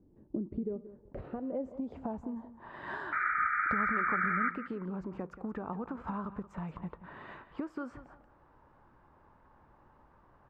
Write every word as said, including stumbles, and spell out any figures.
Und Peter kann es nicht fassen. Du hast mir ein Kompliment gegeben, du hast mich als guter Autofahrer bezeichnet. Justus,